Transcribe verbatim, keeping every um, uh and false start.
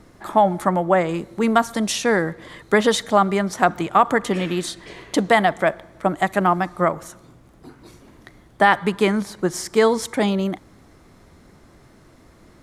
home from away, we must ensure British Columbians have the opportunities to benefit from economic growth. That begins with skills training